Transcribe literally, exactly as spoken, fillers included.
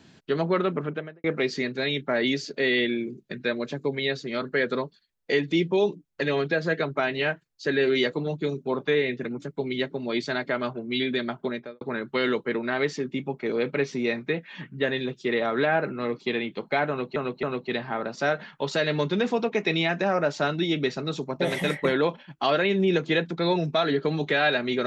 Yo me acuerdo perfectamente que el presidente de mi país, el, entre muchas comillas, señor Petro, el tipo, en el momento de hacer campaña, se le veía como que un corte, entre muchas comillas, como dicen acá, más humilde, más conectado con el pueblo, pero una vez el tipo quedó de presidente, ya ni les quiere hablar, no lo quiere ni tocar, no lo quiere, no lo quiere, no lo quiere abrazar. O sea, en el montón de fotos que tenía antes abrazando y besando supuestamente al pueblo, ahora ni, ni lo quiere tocar con un palo. Yo como que, dale, amigo,